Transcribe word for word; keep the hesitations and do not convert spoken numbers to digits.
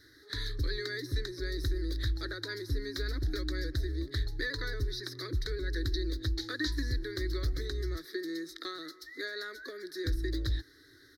Only when you see me is when you see me. Other time you see me is when I pull up on your T V. Make all your wishes come true like a genie. All this easy do me got me in my feelings. Uh, girl, I'm coming to your city.